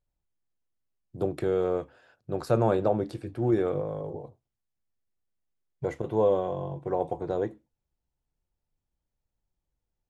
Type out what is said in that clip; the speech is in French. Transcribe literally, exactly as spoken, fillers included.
Donc, euh, donc ça, non, énorme kiff et tout. Et euh, ouais. Bah, je sais pas, toi, un peu le rapport que t'as avec.